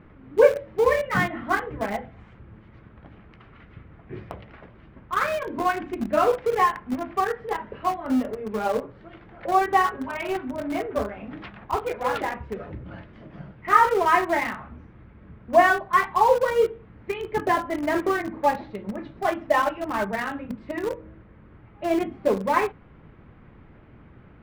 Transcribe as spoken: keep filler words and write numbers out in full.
with forty-nine hundredths, I am going to go to that, refer to that poem that we wrote, or that way of remembering. I'll get right back to it. How do I round? Well, I always think about the number in question. Which place value am I rounding to? And it's the right